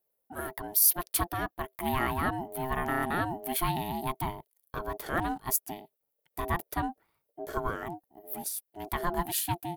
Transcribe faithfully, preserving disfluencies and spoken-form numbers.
अस्माकं स्वच्छता प्रक्रियायां विवरणानां विषये यत् अवधानम् अस्ति तदर्थं भवान् विस्मितः भविष्यति।